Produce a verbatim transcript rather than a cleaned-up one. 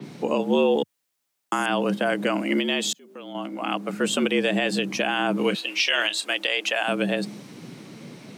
a little while without going. I mean, that's super long while, but for somebody that has a job with insurance, my day job, it has